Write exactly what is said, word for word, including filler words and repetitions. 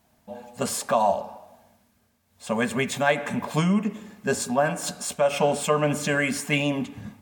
the skull. So as we tonight conclude this Lent's special sermon series themed